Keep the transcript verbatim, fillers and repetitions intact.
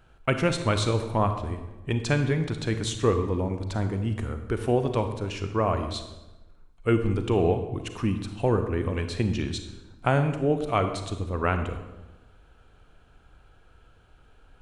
I dressed myself quietly, intending to take a stroll along the Tanganyika before the doctor should rise, opened the door, which creaked horribly on its hinges, and walked out to the veranda.